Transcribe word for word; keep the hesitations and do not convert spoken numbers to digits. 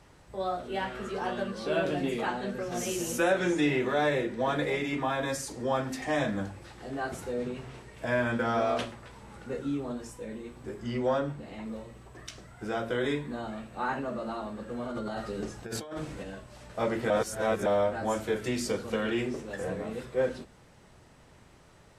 Well, yeah, because you add them to and subtract them from one eighty. seventy, right. one eighty minus one ten. And that's thirty. And uh, the E one is thirty. The E one? The angle. Is that thirty? No, I don't know about that one, but the one on the left is. This one? Yeah. Oh, because that's uh, one fifty, so thirty. So that's thirty. Good.